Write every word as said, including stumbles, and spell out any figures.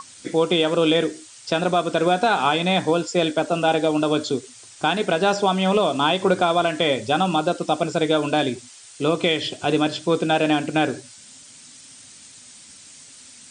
పోటీ ఎవరూ లేరు. చంద్రబాబు తరువాత ఆయనే హోల్సేల్ పెత్తందారిగా ఉండవచ్చు. కానీ ప్రజాస్వామ్యంలో నాయకుడు కావాలంటే జనం మద్దతు తప్పనిసరిగా ఉండాలి. లోకేష్ అది మర్చిపోతున్నారని అంటున్నారు.